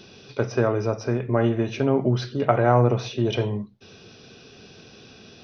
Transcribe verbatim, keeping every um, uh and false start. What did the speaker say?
Specializaci mají většinou úzký areál rozšíření.